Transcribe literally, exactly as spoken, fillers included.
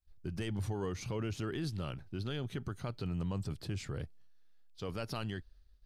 the day before Rosh Chodesh, there is none. There's no Yom Kippur Katan in the month of Tishrei. So if that's on your